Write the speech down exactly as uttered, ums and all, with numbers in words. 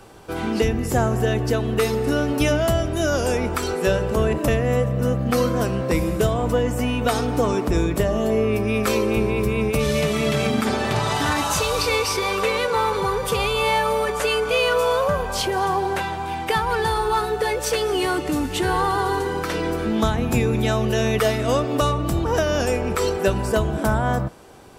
Đêm sao giờ trong đêm thương nhớ người, giờ thôi hết ước muốn hận tình đó với dĩ vãng thôi từ đây. Mãi yêu nhau nơi đây ôm bóng hơi, dòng sông hát